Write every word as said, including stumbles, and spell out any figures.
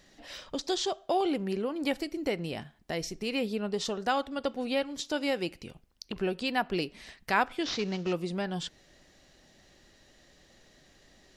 Ωστόσο, όλοι μιλούν για αυτή την ταινία. Τα εισιτήρια γίνονται sold out με το που βγαίνουν στο διαδίκτυο. Η πλοκή είναι απλή. Κάποιος είναι εγκλωβισμένος